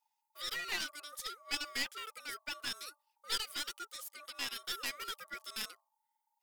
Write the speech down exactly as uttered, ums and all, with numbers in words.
వీరానాల గురించి మనం మాట్లాడుతున్న ఒప్పందాన్ని మీరు వెనక్కి తీసుకుంటున్నారంటే నమ్మలేకపోతున్నాను.